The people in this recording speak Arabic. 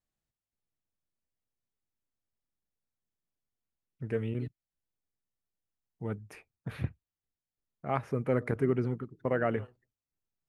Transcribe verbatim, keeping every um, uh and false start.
جميل. ودي احسن ثلاث كاتيجوريز ممكن تتفرج عليهم.